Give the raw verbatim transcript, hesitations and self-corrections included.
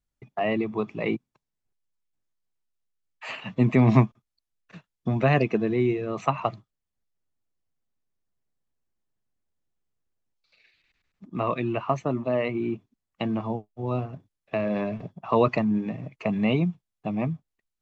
تتقالب وتلاقي. انت م- منبهرة كده ليه يا صحرا؟ ما هو اللي حصل بقى ايه؟ ان هو آه هو كان كان نايم. تمام.